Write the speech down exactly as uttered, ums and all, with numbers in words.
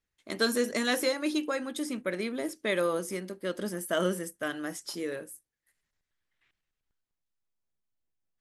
Entonces, en la Ciudad de México hay muchos imperdibles, pero siento que otros estados están más chidos.